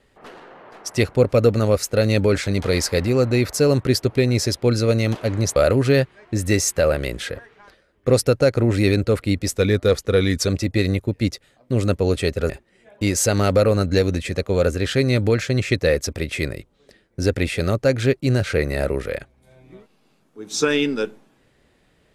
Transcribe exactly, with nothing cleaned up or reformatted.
С тех пор подобного в стране больше не происходило, да и в целом преступлений с использованием огнестрельного оружия здесь стало меньше. Просто так ружья, винтовки и пистолеты австралийцам теперь не купить, нужно получать разрешение. И самооборона для выдачи такого разрешения больше не считается причиной. Запрещено также и ношение оружия.